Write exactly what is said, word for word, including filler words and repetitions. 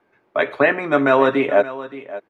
by claiming the melody as